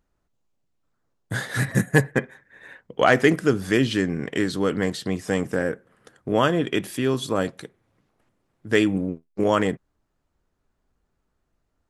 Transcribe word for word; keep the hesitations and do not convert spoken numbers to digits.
Well, I think the vision is what makes me think that one, it, it feels like they wanted